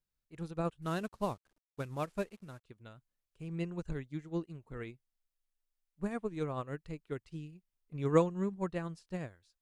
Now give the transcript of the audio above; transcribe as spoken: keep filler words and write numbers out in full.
It was about nine o'clock when Marfa Ignatyevna came in with her usual inquiry. "Where will your honor take your tea, in your own room or downstairs?"